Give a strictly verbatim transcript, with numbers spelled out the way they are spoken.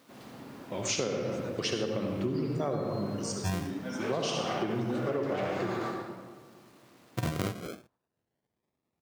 Owszem, posiada Pan duży talent konwersacyjny, zwłaszcza w kierunku parowania.